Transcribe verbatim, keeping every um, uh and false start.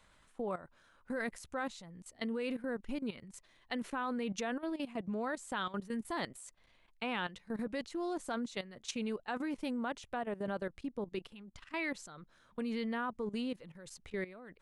for her expressions and weighed her opinions, and found they generally had more sound than sense, and her habitual assumption that she knew everything much better than other people became tiresome when he did not believe in her superiority.